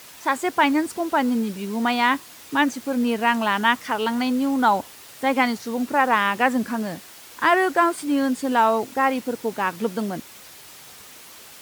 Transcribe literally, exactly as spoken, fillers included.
सासे finance कम्पानिनि बिगुमाया मानसिफोरनि रां लाना खारलांनायनि उनाव जायगानि सुबुंफ्रा रागा जोंखाङो आरो गावसिनि ओनसोलाव गारिफोरखौ गाग्लोबदोंमोन।